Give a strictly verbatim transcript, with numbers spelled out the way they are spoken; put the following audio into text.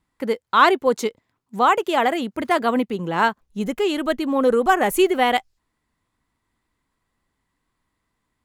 குது ஆறிப்போச்சு. வாடிக்கையாளர இப்படித்தான் கவனிப்பீங்களா? இதுக்கு இருபத்தி மூணு ரூபா ரசீது வேற.